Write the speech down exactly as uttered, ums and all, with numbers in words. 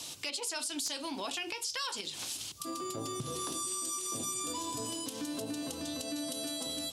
Get yourself some soap and water and get started.